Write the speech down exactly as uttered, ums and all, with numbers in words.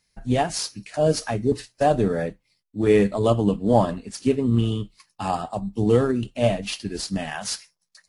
Yes, because I did feather it with a level of one, it's giving me uh, a blurry edge to this mask.